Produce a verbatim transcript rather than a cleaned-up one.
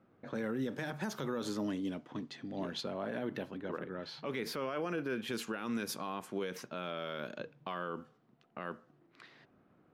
Or, yeah, Pascal Gross is only, you know, zero point two more, so I, I would definitely go right. for Gross. Okay, so I wanted to just round this off with uh, our our